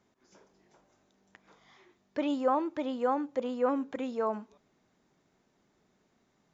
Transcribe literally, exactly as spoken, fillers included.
прием прием прием прием